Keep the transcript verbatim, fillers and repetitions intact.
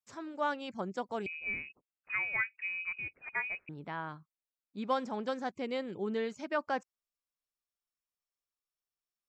삼광이 번쩍거립니다. 이번 정전 사태는 오늘 새벽까지